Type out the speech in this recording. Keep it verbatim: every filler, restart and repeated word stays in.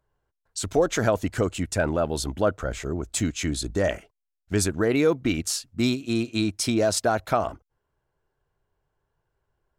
Support your healthy C O Q ten levels and blood pressure with two chews a day. Visit Radio Beets, B E E T S dot com.